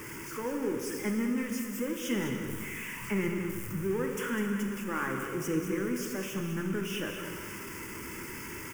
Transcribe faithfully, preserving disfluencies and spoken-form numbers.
goals, and then there's vision. And Your Time to Thrive is a very special membership